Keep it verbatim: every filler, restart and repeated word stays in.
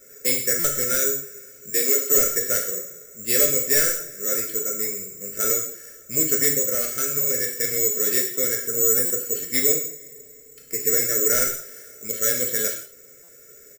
e internacional de nuestro arte sacro. Llevamos ya, lo ha dicho también Gonzalo, mucho tiempo trabajando en este nuevo proyecto, en este nuevo evento expositivo que se va a inaugurar, como sabemos, en las